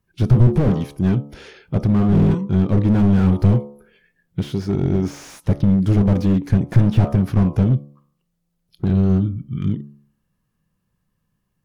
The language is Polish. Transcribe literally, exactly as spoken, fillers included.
że to był polift, nie? A tu mamy mm. oryginalne auto, jeszcze z, z takim dużo bardziej kanciatym frontem.